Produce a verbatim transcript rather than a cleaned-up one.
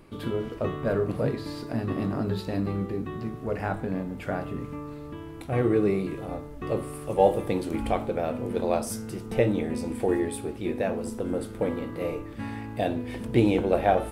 to a, a better place and, and understanding the, the, what happened and the tragedy. I really, uh, of, of all the things we've talked about over the last ten years and four years with you, that was the most poignant day. And being able to have